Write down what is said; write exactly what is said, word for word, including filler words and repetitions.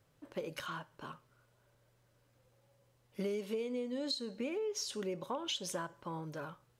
et grappins. Les vénéneuses baies sous les branches appendent.